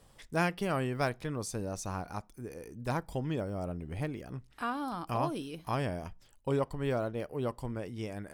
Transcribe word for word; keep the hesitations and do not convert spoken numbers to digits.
Det här kan jag ju verkligen då säga så här att det här kommer jag göra nu i helgen. Ah, ja, oj. Ja, ja, ja. Och jag kommer göra det och jag kommer ge en